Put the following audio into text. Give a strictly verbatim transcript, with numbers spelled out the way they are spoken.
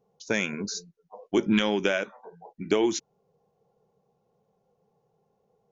things would know that those